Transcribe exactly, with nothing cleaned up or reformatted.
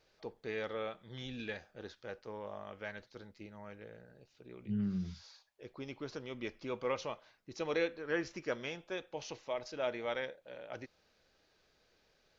per mille rispetto a Veneto, Trentino e, le- e Friuli. Mm. E quindi questo è il mio obiettivo, però insomma, diciamo re- realisticamente posso farcela arrivare eh, a